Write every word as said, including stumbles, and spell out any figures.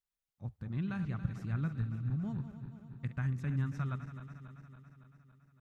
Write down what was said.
obtenerlas y apreciarlas del mismo modo. Estas enseñanzas las